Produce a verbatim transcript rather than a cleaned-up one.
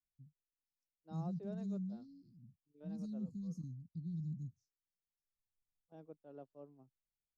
No, si van a encontrar. Si van a Vamos a encontrar la hacerlo forma. fácil, acuérdate. Van a encontrar la forma.